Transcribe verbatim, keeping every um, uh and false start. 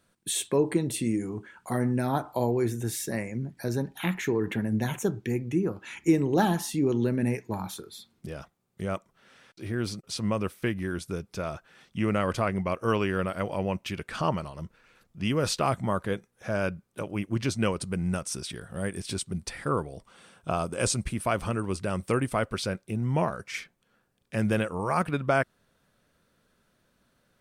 spoken to you are not always the same as an actual return. And that's a big deal unless you eliminate losses. Yeah. Yep. Here's some other figures that uh, you and I were talking about earlier, and I, I want you to comment on them. The U S stock market had, uh, we, we just know it's been nuts this year, right? It's just been terrible. Uh, the S and P five hundred was down thirty-five percent in March, and then it rocketed back